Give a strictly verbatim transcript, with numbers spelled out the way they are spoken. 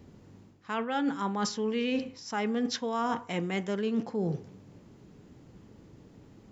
Harun Aminurrashid Simon Chua and Magdalene Khoo